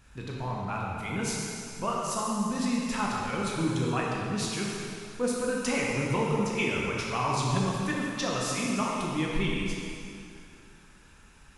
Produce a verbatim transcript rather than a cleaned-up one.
lit upon Madam Venus, but some busy tattlers who delight in mischief whispered a tale in Vulcan's ear which roused in him a fit of jealousy not to be appeased.